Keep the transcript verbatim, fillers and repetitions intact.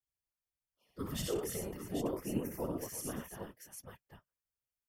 De förstod sig inte på sin folks smärta. smärta.